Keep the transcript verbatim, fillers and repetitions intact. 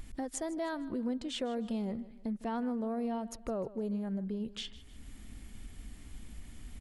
At sundown, we went ashore again and found the Loriot's boat waiting on the beach.